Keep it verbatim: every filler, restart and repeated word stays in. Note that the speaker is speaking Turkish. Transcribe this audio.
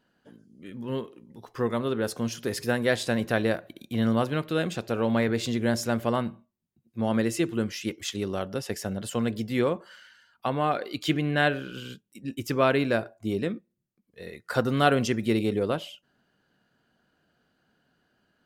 Bunu bu programda da biraz konuştuk da eskiden gerçekten İtalya inanılmaz bir noktadaymış. Hatta Roma'ya beşinci Grand Slam falan muamelesi yapılıyormuş yetmişli yıllarda, seksenlerde. Sonra gidiyor. Ama iki binler itibarıyla diyelim kadınlar önce bir geri geliyorlar.